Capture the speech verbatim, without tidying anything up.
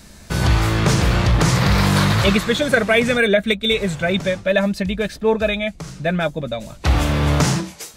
एक special surprise है मेरे लेफ्ट लेग के लिए इस ड्राइव पे। पहले हम सिटी को एक्सप्लोर करेंगे, देन मैं आपको बताऊंगा।